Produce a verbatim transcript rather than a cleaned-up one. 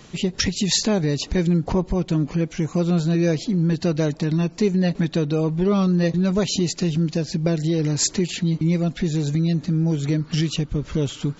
się przeciwstawiać pewnym kłopotom, które przychodzą, znajdować im metody alternatywne, metody obronne. No właśnie jesteśmy tacy bardziej elastyczni i niewątpliwie ze zwiniętym mózgiem życie po prostu